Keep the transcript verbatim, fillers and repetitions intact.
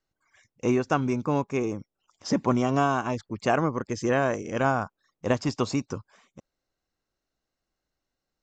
ellos también como que se ponían a, a escucharme porque sí era, era, era chistosito.